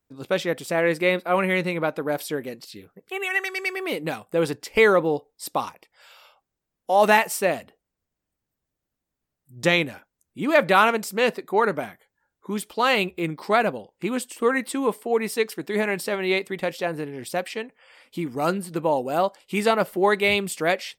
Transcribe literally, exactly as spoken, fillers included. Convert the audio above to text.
especially after Saturday's games, I don't want to hear anything about the refs are against you. No, that was a terrible spot. All that said, Dana, you have Donovan Smith at quarterback, who's playing incredible. He was thirty-two of forty-six for three hundred seventy-eight, three touchdowns and an interception. He runs the ball well. He's on a four-game stretch